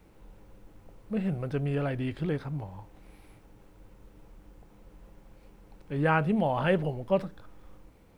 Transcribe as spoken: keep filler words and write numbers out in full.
ไม่เห็นมันจะมีอะไรดีขึ้นเลยครับหมอแต่ยาที่หมอให้ผมก็